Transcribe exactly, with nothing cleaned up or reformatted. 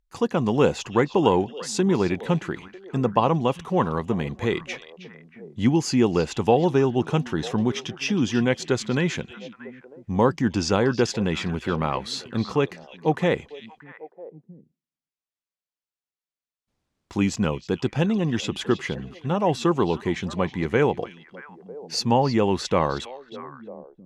Click on the list right below Simulated Country in the bottom left corner of the main page. You will see a list of all available countries from which to choose your next destination. Mark your desired destination with your mouse and click OK. Please note that depending on your subscription, not all server locations might be available. Small yellow stars